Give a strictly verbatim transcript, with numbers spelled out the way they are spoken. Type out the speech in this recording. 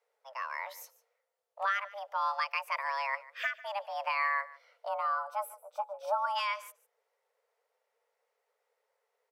goers. A lot of people, like I said earlier, happy to be there, you know, just j- joyous.